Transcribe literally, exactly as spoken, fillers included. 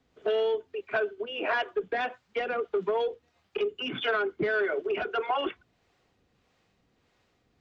polls because we had the best get out the vote in Eastern Ontario. We had the most